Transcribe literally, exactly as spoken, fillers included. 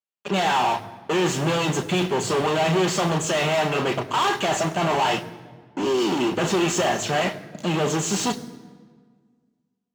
now, there's millions of people. So when I hear someone say, hey, I'm going to make a podcast, I'm kind of like, ee, that's what he says, right? And he goes, this is just